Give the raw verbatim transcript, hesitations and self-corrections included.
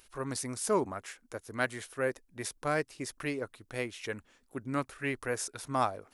promising so much that the magistrate, despite his preoccupation, could not repress a smile.